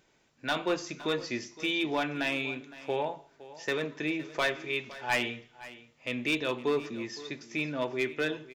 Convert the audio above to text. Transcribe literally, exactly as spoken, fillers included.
Number sequence is T one nine four seven three five eight I and date of birth is sixteen of April